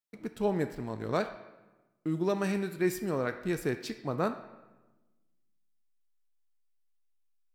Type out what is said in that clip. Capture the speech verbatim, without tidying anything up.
bir tohum yatırımı alıyorlar. Uygulama henüz resmi olarak piyasaya çıkmadan